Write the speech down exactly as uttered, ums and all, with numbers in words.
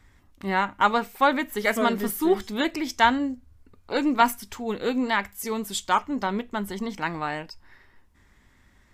Ja, aber voll witzig. Also voll man witzig. Versucht wirklich dann irgendwas zu tun, irgendeine Aktion zu starten, damit man sich nicht langweilt.